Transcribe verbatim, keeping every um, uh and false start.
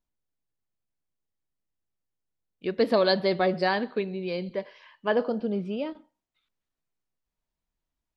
Io pensavo l'Azerbaigian, quindi niente. Vado con Tunisia?